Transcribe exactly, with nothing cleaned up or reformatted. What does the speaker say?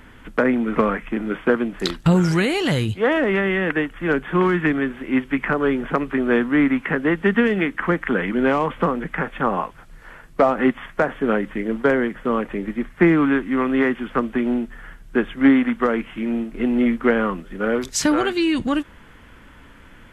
Spain was like in the seventies. Oh, really? Yeah, yeah, yeah. It's, you know, tourism is, is becoming something they really can... They're, they're doing it quickly. I mean, they are starting to catch up. But it's fascinating and very exciting because you feel that you're on the edge of something that's really breaking in new grounds, you know? So, so what have you... What have